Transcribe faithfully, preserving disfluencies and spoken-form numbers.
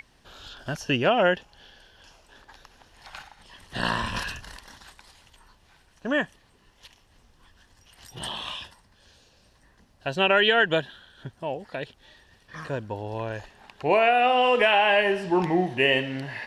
That's the yard. Ah. Come here. That's not our yard, bud. Oh, okay. Good boy. Well, guys, we're moved in.